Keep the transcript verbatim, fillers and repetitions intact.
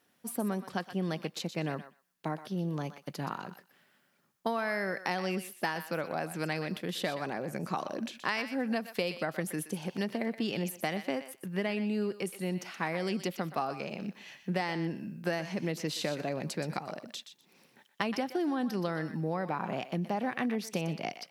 someone clucking like a chicken or barking like a dog. Or at least that's what it was when I went to a show when I was in college. I've heard enough vague references to hypnotherapy and its benefits that I knew it's an entirely different ballgame than the hypnotist show that I went to in college. I definitely wanted to learn more about it and better understand it.